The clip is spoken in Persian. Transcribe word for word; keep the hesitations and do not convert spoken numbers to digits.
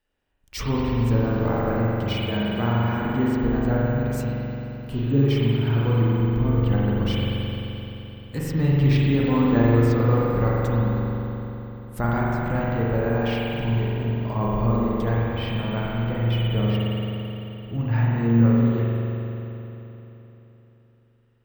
چرت می‌زدند و عربده می‌کشیدند و هرگز به نظر نمی‌رسید که دلشون هوای اروپا رو کرده باشه. اسم کشتی ما دریاسالار براکتون بود. فقط رنگ بدنش روی اون آب‌های گرم شناور نگهش می‌داشت. اون همه لایه